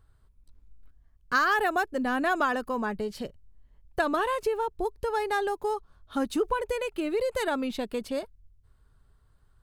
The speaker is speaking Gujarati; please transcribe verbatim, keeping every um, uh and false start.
આ રમત નાના બાળકો માટે છે. તમારા જેવા પુખ્ત વયના લોકો હજુ પણ તેને કેવી રીતે રમી શકે છે?